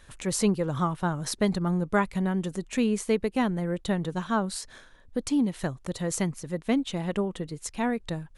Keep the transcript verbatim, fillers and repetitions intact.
After a singular half-hour spent among the bracken under the trees, they began their return to the house. Bettina felt that her sense of adventure had altered its character.